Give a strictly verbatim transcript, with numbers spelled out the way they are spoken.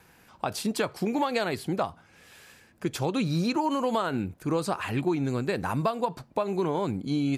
아, 진짜 궁금한 게 하나 있습니다. 그, 저도 이론으로만 들어서 알고 있는 건데, 남반구와 북반구는 이